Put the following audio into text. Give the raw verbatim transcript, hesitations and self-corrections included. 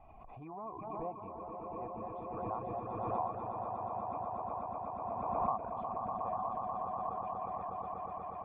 He wrote begging forgiveness for not having done. Promise.